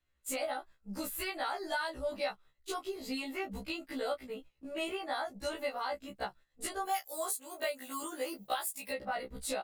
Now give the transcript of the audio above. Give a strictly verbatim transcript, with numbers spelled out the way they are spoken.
ਚਿਹਰਾ ਗੁੱਸੇ ਨਾਲ ਲਾਲ ਹੋ ਗਿਆ ਕਿਉਂਕਿ ਰੇਲਵੇ ਬੁਕਿੰਗ ਕਲਰਕ ਨੇ ਮੇਰੇ ਨਾਲ ਦੁਰਵਿਵਹਾਰ ਕੀਤਾ ਜਦੋਂ ਮੈਂ ਉਸ ਨੂੰ ਬੈਂਗਲੁਰੂ ਲਈ ਬੱਸ ਟਿਕਟ ਬਾਰੇ ਪੁੱਛਿਆ।